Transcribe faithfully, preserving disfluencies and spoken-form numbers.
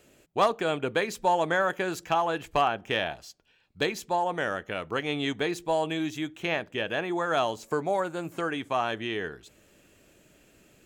Welcome to Baseball America's College Podcast. Baseball America, bringing you baseball news you can't get anywhere else for more than thirty-five years.